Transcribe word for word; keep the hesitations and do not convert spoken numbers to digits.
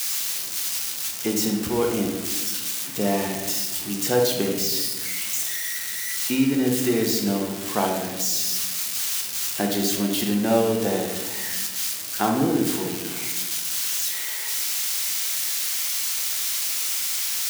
It's important that we touch base, even if there's no progress. I just want you to know that I'm rooting for you.